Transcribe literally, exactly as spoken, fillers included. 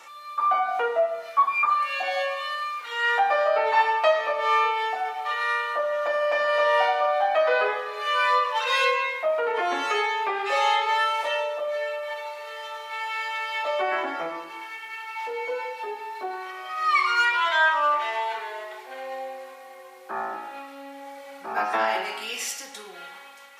Mach eine Geste du